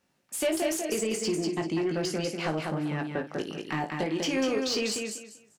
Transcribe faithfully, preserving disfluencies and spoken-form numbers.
Santos is a student at the University of California, Berkeley. At thirty-two, she's